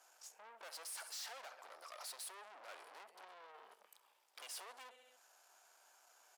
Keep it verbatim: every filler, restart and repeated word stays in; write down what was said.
だからそれシャイラックなんだから、それそういうのになるよね。うん、でそれで